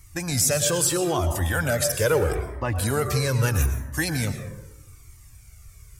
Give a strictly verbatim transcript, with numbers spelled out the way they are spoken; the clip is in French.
Essentials you'll want for your next getaway, like European linen, premium